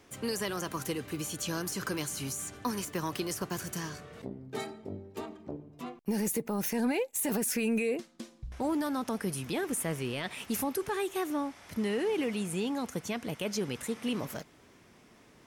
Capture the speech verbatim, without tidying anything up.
Nous allons apporter le Plubiscitium sur Commercius, en espérant qu'il ne soit pas trop tard. Ne restez pas enfermés, ça va swinguer. On n'en entend que du bien, vous savez, hein. Ils font tout pareil qu'avant. Pneus et le leasing, entretien, plaquettes, géométrie, clim, enfin.